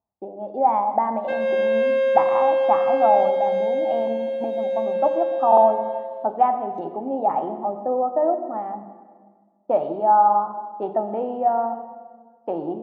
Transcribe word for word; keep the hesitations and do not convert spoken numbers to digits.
Chị nghĩ là ba mẹ em cũng đã trải rồi và muốn em đi theo một con đường tốt nhất thôi. Thật ra thì chị cũng như vậy, hồi xưa cái lúc mà chị, ờ, chị từng đi, ơ chị